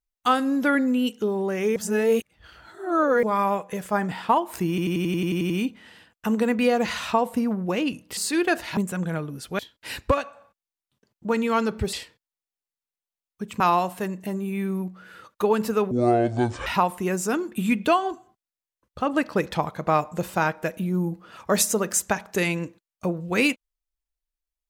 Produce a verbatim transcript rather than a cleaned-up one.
underneath layers. They hurt. While if I'm healthy, I'm going to be at a healthy weight. Pursuit of health means I'm going to lose weight. But when you're on the pursuit of health and, and you go into the world of healthyism, you don't publicly talk about the fact that you are still expecting a weight